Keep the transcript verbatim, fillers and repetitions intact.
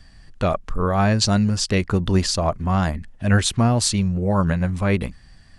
Her eyes unmistakably sought mine, and her smile seemed warm and inviting.